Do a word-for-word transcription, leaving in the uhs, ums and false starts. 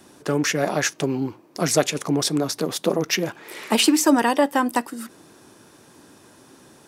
Tá omša je až v tom, až začiatkom osemnásteho storočia. A ešte by som rada tam takú